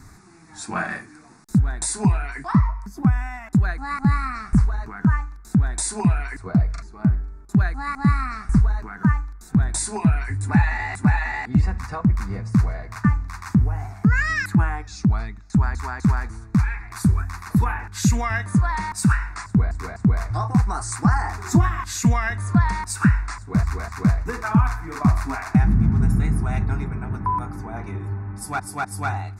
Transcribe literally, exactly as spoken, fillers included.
Swag. Swag. Swag. Swag. Swag. Swag. Swag. Swag. Swag. Swag. Swag. Swag. Swag. Swag. Swag. Swag. Swag. You just have to tell people you have swag. Swag. Swag. Swag. Swag. Swag. Swag. Swag. Swag. Swag. Swag. Swag. Swag. Swag. Swag. Up off my swag. Swag. Swag. Swag. Swag. Swag. Swag. Swag. Look how I feel about swag. Half the people that say swag don't even know what the fuck swag is. Swag. Swag. Swag.